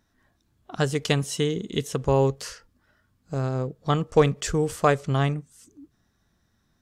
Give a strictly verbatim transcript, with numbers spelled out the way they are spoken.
As you can see, it's about uh, one point two five nine